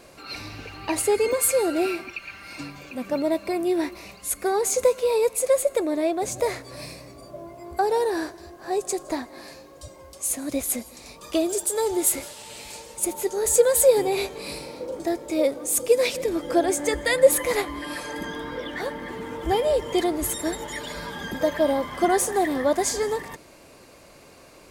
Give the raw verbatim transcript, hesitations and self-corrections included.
焦りますよね。中村くんには少しだけ操らせてもらいました。あらら、入っちゃった。そうです、現実なんです。絶望しますよね。だって好きな人を殺しちゃったんですから。は？何言ってるんですか？だから殺すなら私じゃなくて